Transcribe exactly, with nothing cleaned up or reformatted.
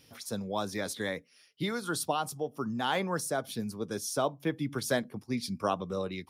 Jefferson was yesterday. He was responsible for nine receptions with a sub fifty percent completion probability,